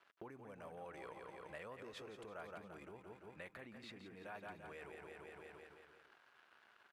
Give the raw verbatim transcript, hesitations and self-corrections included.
Uri mwena worio, na yothe ĩcoretwo rangi mũirũ, na ĩkarigicĩrio nĩ rangi mwerũ.